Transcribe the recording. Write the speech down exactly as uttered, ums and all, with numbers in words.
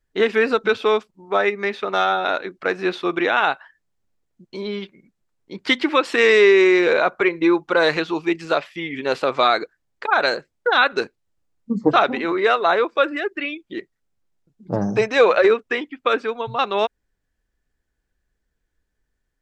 E às vezes a pessoa vai mencionar para dizer sobre, ah, e o que que você aprendeu para resolver desafios nessa vaga? Cara, nada, sabe? Eu ia lá e eu fazia drink, É. entendeu? Aí eu tenho que fazer uma manobra